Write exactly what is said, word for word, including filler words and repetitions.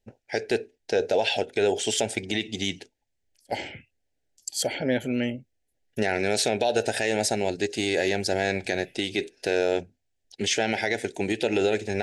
حتة توحد كده، وخصوصا في الجيل الجديد. صح. صح مية في المية. يعني مثلا بقعد اتخيل مثلا والدتي ايام زمان كانت تيجي ت- مش فاهمة حاجة في الكمبيوتر لدرجة